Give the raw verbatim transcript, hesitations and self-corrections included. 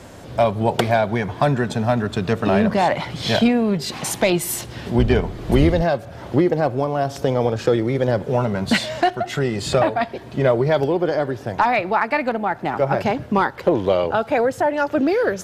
of what we have. We have hundreds and hundreds of different You've items. You've got a yeah. huge space. We do. We even have we even have one last thing I want to show you. We even have ornaments for trees. So, right. you know, we have a little bit of everything. All right. Well, I got to go to Mark now. Go ahead. Okay, Mark. Hello. Okay, we're starting off with mirrors.